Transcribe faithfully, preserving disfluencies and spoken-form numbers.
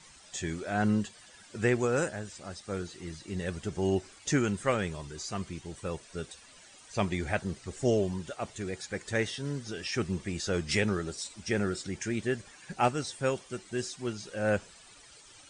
to, and there were, as I suppose is inevitable, to and froing on this. Some people felt that somebody who hadn't performed up to expectations shouldn't be so generous, generously treated. Others felt that this was uh,